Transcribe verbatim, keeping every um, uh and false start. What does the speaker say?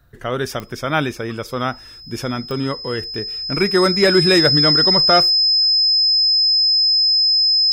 pescadores artesanales ahí en la zona de San Antonio Oeste. Enrique, buen día. Luis Leiva es mi nombre. ¿Cómo estás?